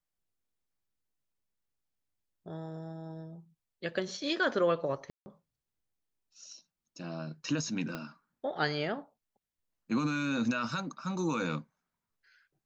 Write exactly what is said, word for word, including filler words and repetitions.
어, 약간 C가 들어갈 것 같아요. 자, 틀렸습니다. 어, 아니에요? 이거는 그냥 한, 한국어예요.